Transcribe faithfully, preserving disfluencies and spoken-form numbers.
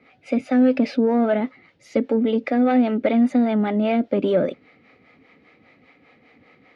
Se sabe que su obra se publicaba en prensa de manera periódica.